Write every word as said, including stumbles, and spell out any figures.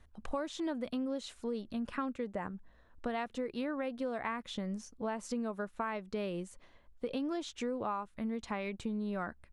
A portion of the English fleet encountered them, but after irregular actions, lasting over five days, the English drew off and retired to New York.